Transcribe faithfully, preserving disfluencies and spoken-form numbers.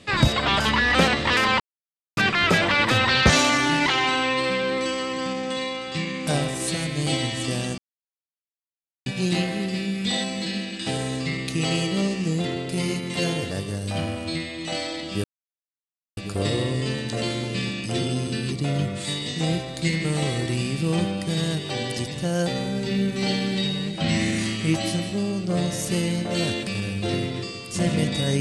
いつもの背中冷たい